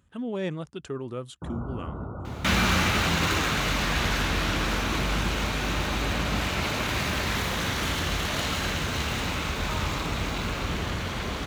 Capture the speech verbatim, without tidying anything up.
Hem away and let the turtle doves cool down.